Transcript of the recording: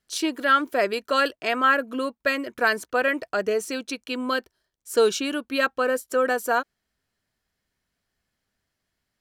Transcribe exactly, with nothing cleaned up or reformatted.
पांचशीं ग्राम Fevicol MR glue pen transparent adhesive ची किंमत सशीं रुपयां परस चड आसा?